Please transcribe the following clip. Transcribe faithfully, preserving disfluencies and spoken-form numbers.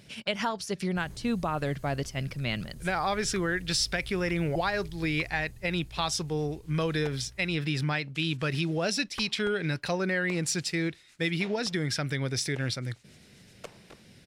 It helps if you're not too bothered by the Ten Commandments. Now, obviously, we're just speculating wildly at any possible motives any of these might be, but he was a teacher in a culinary institute. Maybe he was doing something with a student or something.